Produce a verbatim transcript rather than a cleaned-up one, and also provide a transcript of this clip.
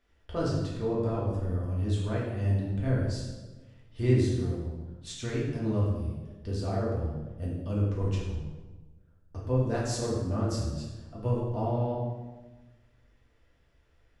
pleasant to go about with her on his right hand in Paris. His girl, straight and lovely, desirable and unapproachable. Above that sort of nonsense, above all